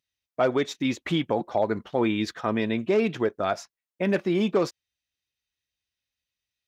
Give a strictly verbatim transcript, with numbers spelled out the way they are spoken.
by which these people called employees come in and engage with us. And if the ego